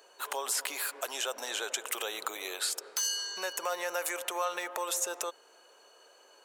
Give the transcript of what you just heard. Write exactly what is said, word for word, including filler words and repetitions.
polskich, ani żadnej rzeczy, która jego jest. Netmania na wirtualnej Polsce to...